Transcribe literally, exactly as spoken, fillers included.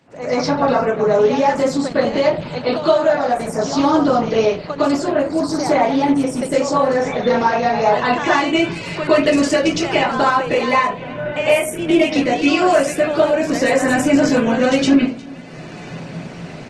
Hecha por la Procuraduría de suspender el cobro de valorización, donde con esos recursos se harían dieciséis obras de malla vial. Alcalde, cuénteme, usted ha dicho que va a apelar. ¿Es inequitativo este cobro que ustedes están haciendo según lo ha dicho?